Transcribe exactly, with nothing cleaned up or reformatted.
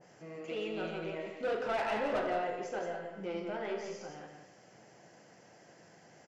Pain or something like that. No, correct, I know about that one. It's not that one. The that one I use is not that one.